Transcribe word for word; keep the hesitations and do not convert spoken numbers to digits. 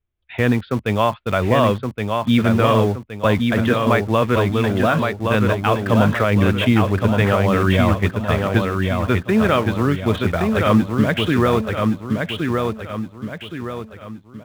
handing something off that I love, something off, even though like I just might love it a little less than the outcome I'm trying to achieve with the thing I want to reallocate the thing I want to reallocate. The thing that I was ruthless about, like I'm actually relative, I'm actually relative, I'm actually relative, I'm